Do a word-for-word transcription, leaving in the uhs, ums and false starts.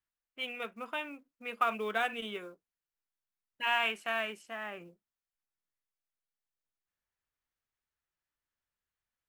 จริงแบบไม่ค่อยมีความรู้ด้านนี้เยอะใช่ใช่ใช่